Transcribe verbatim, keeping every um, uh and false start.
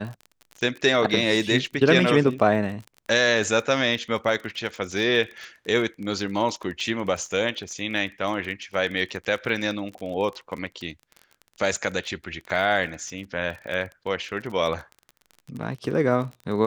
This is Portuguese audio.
Sempre tem alguém aí, desde pequeno. Geralmente vem do pai, né? É, exatamente. Meu pai curtia fazer, eu e meus irmãos curtimos bastante, assim, né? Então a gente vai meio que até aprendendo um com o outro como é que faz cada tipo de carne, assim. É, é pô, show de bola. Ah, que legal. Eu